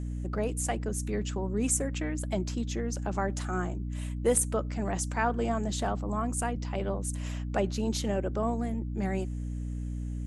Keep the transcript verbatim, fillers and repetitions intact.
the great psycho-spiritual researchers and teachers of our time. This book can rest proudly on the shelf alongside titles by Jean Shinoda Bolen, Mary